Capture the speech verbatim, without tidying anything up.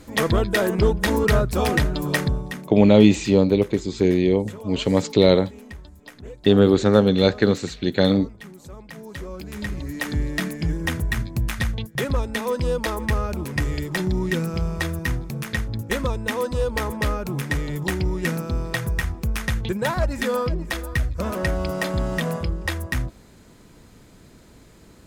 como una visión de lo que sucedió mucho más clara. Y me gustan también las que nos explican